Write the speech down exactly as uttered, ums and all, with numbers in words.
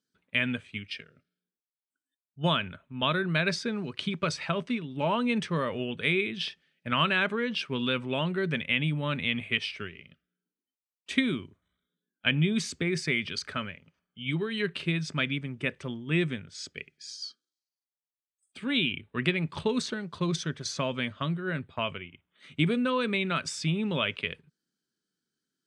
and the future. One, modern medicine will keep us healthy long into our old age, and on average will live longer than anyone in history. Two, a new space age is coming. You or your kids might even get to live in space. Three, we're getting closer and closer to solving hunger and poverty, even though it may not seem like it.